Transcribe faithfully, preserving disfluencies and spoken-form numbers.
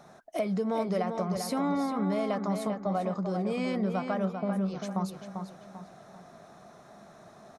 Elles demandent de l'attention, mais l'attention qu'on va leur donner ne va pas leur convenir, je pense.